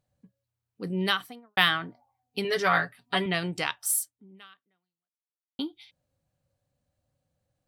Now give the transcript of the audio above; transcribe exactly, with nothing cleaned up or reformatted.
with nothing around, in the dark, unknown depths, not knowing.